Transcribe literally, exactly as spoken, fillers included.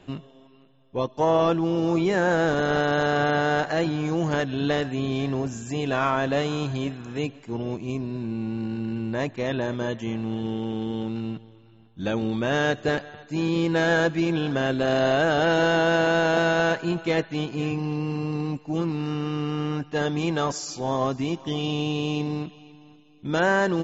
وقالوا يا أيها الذي نزل عليه الذكر إنك لمجنون لو ما تأتينا بالملائكة إن كنت من الصادقين ما